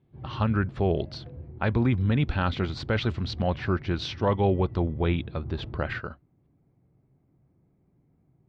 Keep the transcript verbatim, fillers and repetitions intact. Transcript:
a hundredfold. I believe many pastors, especially from small churches, struggle with the weight of this pressure.